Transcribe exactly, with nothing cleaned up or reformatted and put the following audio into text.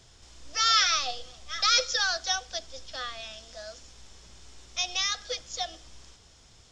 Right. That's all. Don't put the triangles. And now put some